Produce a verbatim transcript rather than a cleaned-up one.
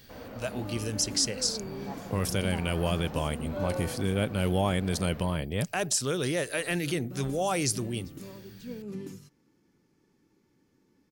that will give them success. Or if they don't even know why they're buying in. Like if they don't know why and there's no buy-in, yeah? Absolutely, yeah. And again, the why is the win.